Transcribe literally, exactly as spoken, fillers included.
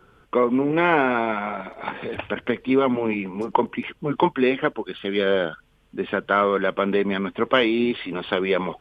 con una perspectiva muy muy compleja, muy compleja porque se había desatado la pandemia en nuestro país y no sabíamos